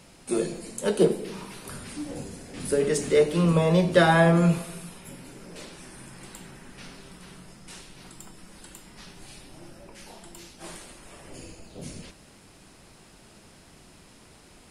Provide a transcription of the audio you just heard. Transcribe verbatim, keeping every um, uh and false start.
Okay, so it is taking many time.